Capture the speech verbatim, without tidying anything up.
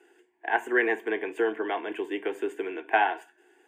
Acid rain has been a concern for Mount Mitchell's ecosystem in the past,